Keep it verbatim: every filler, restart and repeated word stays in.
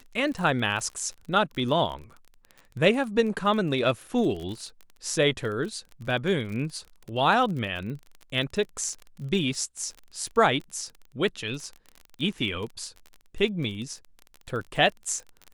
anti-masks not be long. They have been commonly of fools, satyrs, baboons, wild men, antics, beasts, sprites, witches, Ethiops, pygmies, Turkettes,